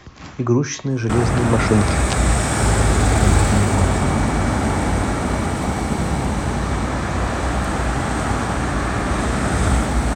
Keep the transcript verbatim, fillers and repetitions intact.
игрушечные железные машинки